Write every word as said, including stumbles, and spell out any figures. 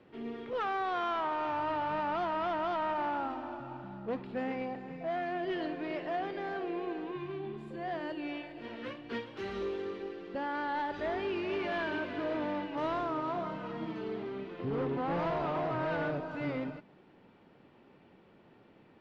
وكفاية قلبي أنا مسلي ده عليا دموع دموع